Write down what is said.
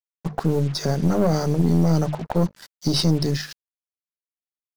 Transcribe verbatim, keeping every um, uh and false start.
kuyobya n'abantu b'Imana kuko yihinduje